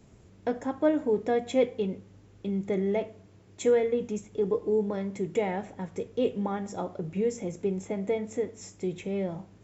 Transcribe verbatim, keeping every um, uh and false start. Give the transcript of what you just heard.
a couple who tortured in intellectually disabled woman to death after eight months of abuse has been sentenced to jail